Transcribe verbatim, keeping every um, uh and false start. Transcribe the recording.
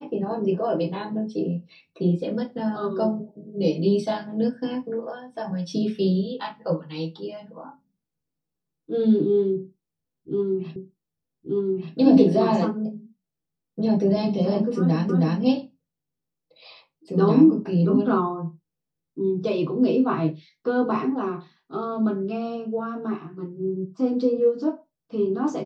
thì nó làm gì có ở Việt Nam đâu chị, thì sẽ mất ờ, Ừ. công để đi sang nước khác nữa, xong rồi chi phí ăn ở này kia nữa. Ừ. Ừ. Ừ. Ừ. Nhưng mà thực ra Mà là xong nhưng mà thực ra em thấy là sao cứ xứng nói đi. đáng xứng đáng hết, xứng đáng Đúng, cực kỳ đúng luôn ấy. rồi. Ừ, chị cũng nghĩ vậy. Cơ bản là ờ, mình nghe qua mạng, mình xem trên YouTube thì nó sẽ